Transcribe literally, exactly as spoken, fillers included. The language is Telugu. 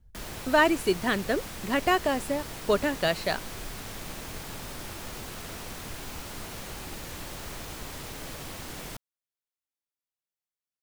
వారి సిద్ధాంతం ఘటాకాశ పొఠాకాశ.